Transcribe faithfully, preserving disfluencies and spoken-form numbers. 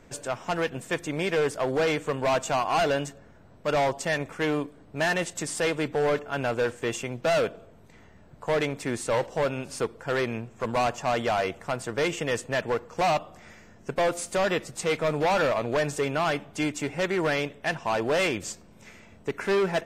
just one hundred fifty meters away from Racha Island, but all ten crew managed to safely board another fishing boat. According to Sopon Sukharin from Racha Yai Conservationist Network Club, the boat started to take on water on Wednesday night due to heavy rain and high waves. The crew had